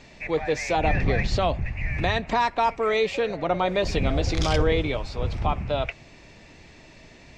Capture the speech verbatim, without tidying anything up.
with this setup here. So, man-pack operation. What am I missing? I'm missing my radio. So let's pop the